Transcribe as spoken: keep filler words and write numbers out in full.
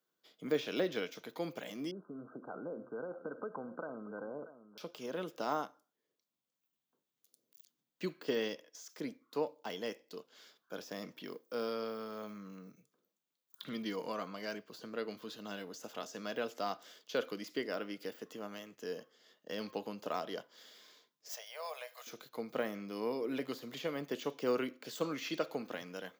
Invece leggere ciò che comprendi significa leggere per poi comprendere ciò che in realtà più che scritto hai letto. Per esempio, ehm, quindi io ora magari può sembrare confusionale questa frase, ma in realtà cerco di spiegarvi che effettivamente è un po' contraria. Se io leggo ciò che comprendo, leggo semplicemente ciò che, ho ri- che sono riuscito a comprendere.